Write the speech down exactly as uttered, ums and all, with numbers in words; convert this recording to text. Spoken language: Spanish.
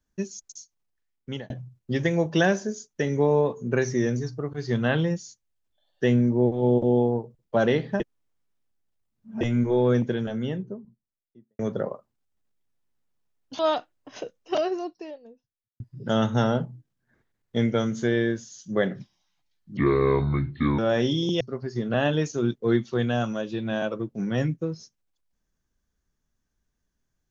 Es- Mira, yo tengo clases, tengo residencias profesionales, tengo pareja, tengo entrenamiento y tengo trabajo. Ah, todo eso tienes. Ajá. Entonces, bueno, Ya me quedo. ahí profesionales, hoy, hoy fue nada más llenar documentos